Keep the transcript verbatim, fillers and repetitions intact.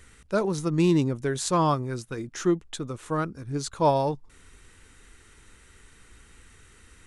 That was the meaning of their song as they trooped to the front at his call.